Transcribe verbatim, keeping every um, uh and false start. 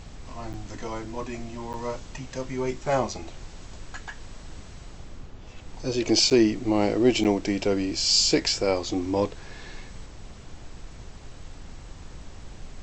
I'm the guy modding your uh, D W eight thousand. As you can see, my original D W six thousand mod